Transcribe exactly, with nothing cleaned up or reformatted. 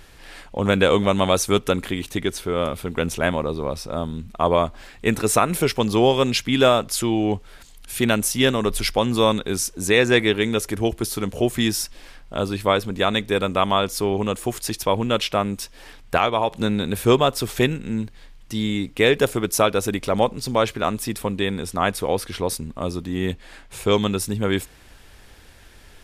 Und wenn der irgendwann mal was wird, dann kriege ich Tickets für, für einen Grand Slam oder sowas. Ähm, aber interessant für Sponsoren, Spieler zu finanzieren oder zu sponsern, ist sehr, sehr gering. Das geht hoch bis zu den Profis. Also ich weiß mit Yannick, der dann damals so hundertfünfzig, zweihundert stand, da überhaupt eine, eine Firma zu finden, die Geld dafür bezahlt, dass er die Klamotten zum Beispiel anzieht, von denen ist nahezu ausgeschlossen. Also die Firmen, das ist nicht mehr wie